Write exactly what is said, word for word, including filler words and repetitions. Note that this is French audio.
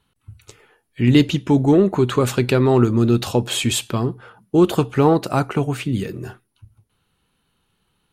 L'épipogon côtoie fréquemment le Monotrope suspin, autre plante achlorophyllienne.